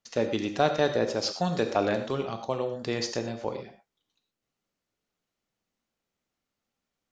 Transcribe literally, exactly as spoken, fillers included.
Este abilitatea de a-ți ascunde talentul acolo unde este nevoie.